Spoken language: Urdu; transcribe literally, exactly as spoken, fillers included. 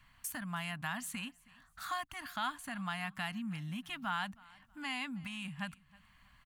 سرمایہ دار سے خاطر خواہ سرمایہ کاری ملنے کے بعد میں بے حد